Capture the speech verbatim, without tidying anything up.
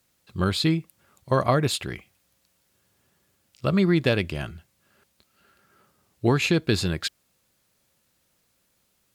mercy, or artistry? Let me read that again. Worship is an ex-